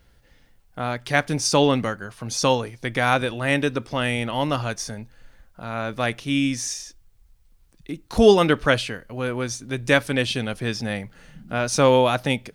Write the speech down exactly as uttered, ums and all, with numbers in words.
Uh, Captain Sullenberger from Sully, the guy that landed the plane on the Hudson, uh, like he's cool under pressure was the definition of his name. Uh, so I think